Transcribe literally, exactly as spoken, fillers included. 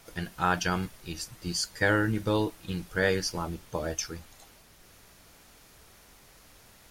An ajam is discernible in pre-Islamic poetry.